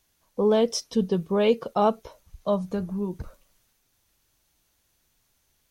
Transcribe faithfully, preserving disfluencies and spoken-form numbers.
led to the break up of the group.